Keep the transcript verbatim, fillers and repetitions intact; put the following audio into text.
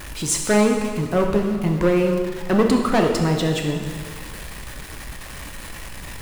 She's frank and open and brave and would do credit to my judgment.